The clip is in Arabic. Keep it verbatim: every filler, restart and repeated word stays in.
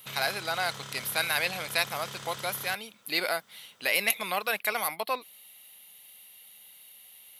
الحلقات اللي انا كنت مستني اعملها من ساعه ما عملت البودكاست. يعني ليه بقى؟ لان احنا النهارده هنتكلم عن بطل